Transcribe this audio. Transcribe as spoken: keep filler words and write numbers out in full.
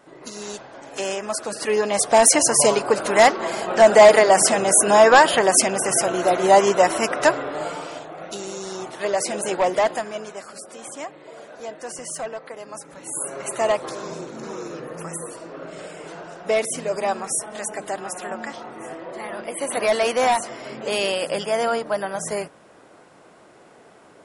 Y eh, hemos construido un espacio social y cultural donde hay relaciones nuevas, relaciones de solidaridad y de afecto, y relaciones de igualdad también y de justicia. Y entonces solo queremos pues estar aquí y pues ver si logramos rescatar nuestro local. Claro, esa sería la idea. Eh, el día de hoy, bueno, no sé